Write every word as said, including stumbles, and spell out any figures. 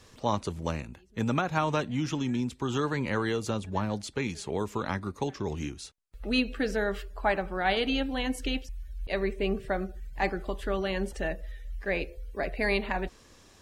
plots of land. In the Met How, that usually means preserving areas as wild space or for agricultural use. We preserve quite a variety of landscapes, everything from agricultural lands to great riparian habitat.